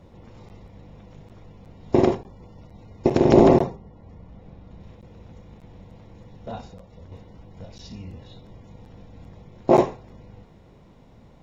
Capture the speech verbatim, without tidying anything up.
That's not funny. That's serious.